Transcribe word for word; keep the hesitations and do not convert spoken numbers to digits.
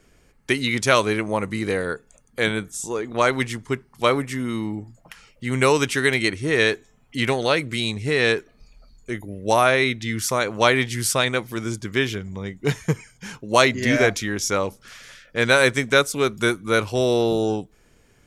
that you could tell they didn't want to be there. And it's like, why would you put, why would you, you know that you're going to get hit. You don't like being hit. Like, why do you sign, why did you sign up for this division? Like, why yeah. do that to yourself? And I think that's what the, that whole